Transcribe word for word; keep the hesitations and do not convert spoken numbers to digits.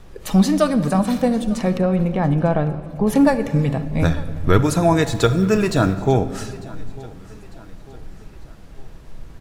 정신적인 무장 상태는 좀 잘 되어 있는 게 아닌가라고 생각이 듭니다. 네. 네. 외부 상황에 진짜 흔들리지 않고